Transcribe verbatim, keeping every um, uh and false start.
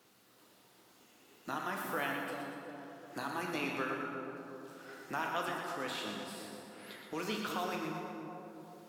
Not my friend, not my neighbor, not other Christians. What is he calling